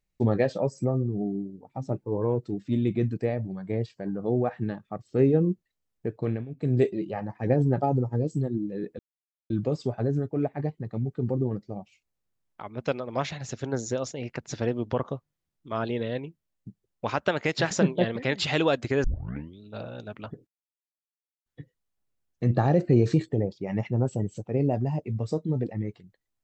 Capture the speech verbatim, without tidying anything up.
وما جاش اصلا، وحصل حوارات، وفي اللي جده تعب وما جاش. فاللي هو احنا حرفيا كنا ممكن ل- يعني حجزنا بعد ما حجزنا ال- الباص وحجزنا كل حاجه، احنا كان ممكن برضو ما نطلعش. عامة انا ما اعرفش احنا سافرنا ازاي اصلا، هي كانت سفرية بالبركة، ما علينا يعني. وحتى ما كانتش احسن يعني، ما كانتش حلوة قد كده اللي قبلها. انت عارف هي في اختلاف، يعني احنا مثلا السفريه اللي قبلها اتبسطنا بالاماكن،